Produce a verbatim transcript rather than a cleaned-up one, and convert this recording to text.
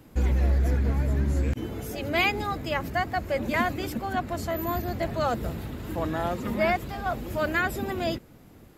Σημαίνει ότι αυτά τα παιδιά δύσκολα προσαρμόζονται πρώτον. Φωνάζουν. Δεύτερο, φωνάζουν με